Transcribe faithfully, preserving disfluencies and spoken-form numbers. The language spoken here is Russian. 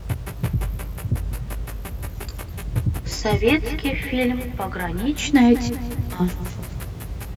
Советский фильм «Пограничная тишина».